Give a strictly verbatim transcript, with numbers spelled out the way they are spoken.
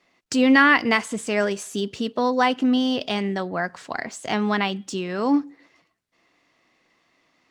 do not necessarily see people like me in the workforce. And when I do,